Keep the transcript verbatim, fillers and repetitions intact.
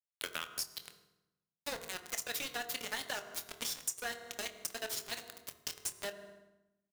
benannt. Erstmal vielen Dank für die Einladung. Ich zwei